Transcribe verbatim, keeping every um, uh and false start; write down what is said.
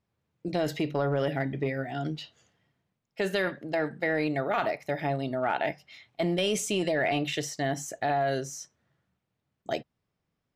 those people are really hard to be around because they're they're very neurotic. They're highly neurotic, and they see their anxiousness as like